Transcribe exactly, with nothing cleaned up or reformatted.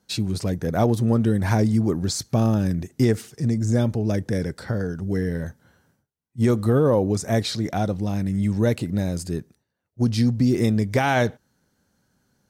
she was like that. I was wondering how you would respond if an example like that occurred where your girl was actually out of line and you recognized it. Would you be, and the guy